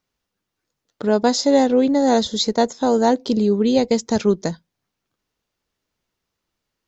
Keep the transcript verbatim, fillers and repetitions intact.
Però va ser la ruïna de la societat feudal qui li obrí aquesta ruta.